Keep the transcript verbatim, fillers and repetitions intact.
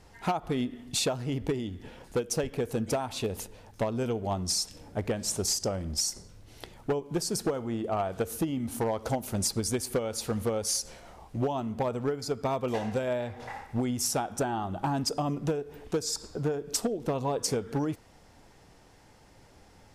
Happy shall he be that taketh and dasheth thy little ones against the stones. Well, this is where we, uh, the theme for our conference was this verse from verse one. By the rivers of Babylon, there we sat down. And um, the, the, the talk that I'd like to briefly